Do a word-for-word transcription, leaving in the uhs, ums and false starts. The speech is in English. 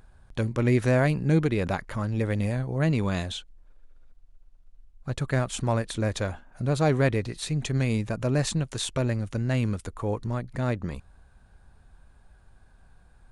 Don't believe there ain't nobody of that kind living here or anywheres." I took out Smollett's letter, and as I read it, it seemed to me that the lesson of the spelling of the name of the court might guide me.